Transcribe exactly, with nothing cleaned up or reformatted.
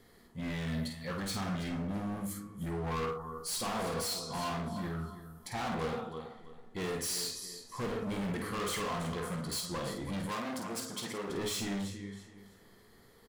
And every time you move your stylus on your tablet, it's put, moving the cursor on a different display. If you've run into this particular issue,